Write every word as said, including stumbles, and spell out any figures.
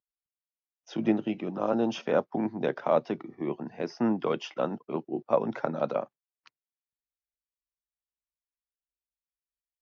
Zu den regionalen Schwerpunkten der Karte gehören Hessen, Deutschland, Europa und Kanada.